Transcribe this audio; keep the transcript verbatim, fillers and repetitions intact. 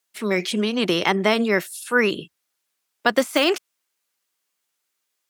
from your community, and then you're free. But the same